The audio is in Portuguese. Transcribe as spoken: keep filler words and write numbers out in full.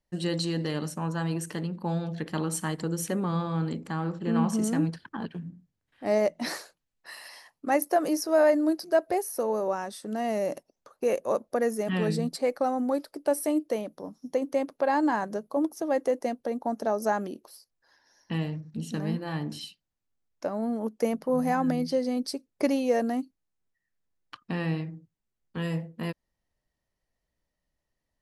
no dia a dia dela, são as amigas que ela encontra, que ela sai toda semana e tal. Eu falei, nossa, isso é Uhum. muito raro. É, mas tam- isso é muito da pessoa, eu acho, né? Porque, ó, por exemplo, a É, gente reclama muito que tá sem tempo, não tem tempo para nada. Como que você vai ter tempo para encontrar os amigos, é, isso é né? verdade. Então, o tempo realmente a Verdade. gente cria, né? É, é, é